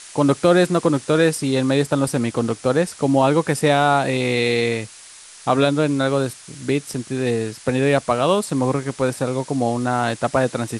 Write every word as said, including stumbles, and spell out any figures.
conductores, no conductores y en medio están los semiconductores, como algo que sea, eh, hablando en algo de bits, sentido de prendido y apagado, se me ocurre que puede ser algo como una etapa de transición